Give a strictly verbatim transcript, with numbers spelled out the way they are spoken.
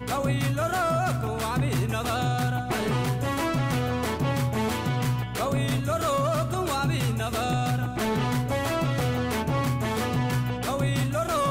طويل روكو عبي نظارة طويل روكو عبي نظارة